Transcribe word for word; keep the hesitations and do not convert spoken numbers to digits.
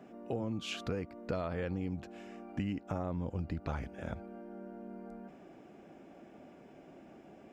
und streckt daher, nehmt die Arme und die Beine.